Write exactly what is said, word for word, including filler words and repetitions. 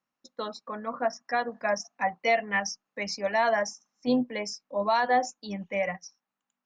Arbustos con hojas caducas, alternas, pecioladas, simples, ovadas y enteras.